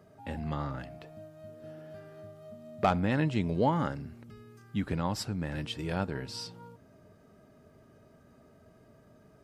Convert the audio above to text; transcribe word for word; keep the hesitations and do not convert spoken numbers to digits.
and mind. By managing one, you can also manage the others.